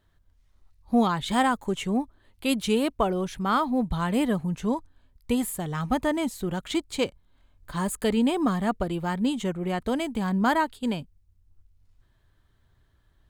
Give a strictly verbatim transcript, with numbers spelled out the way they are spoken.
હું આશા રાખું છું કે જે પડોશમાં હું ભાડે રહું છું તે સલામત અને સુરક્ષિત છે, ખાસ કરીને મારા પરિવારની જરૂરિયાતોને ધ્યાનમાં રાખીને.